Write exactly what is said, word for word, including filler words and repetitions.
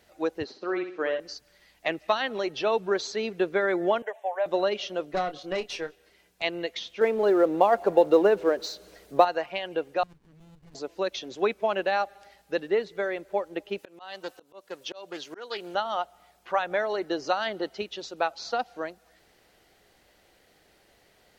with his three friends. And finally, Job received a very wonderful revelation of God's nature and an extremely remarkable deliverance by the hand of God from his afflictions. We pointed out that it is very important to keep in mind that the book of Job is really not primarily designed to teach us about suffering.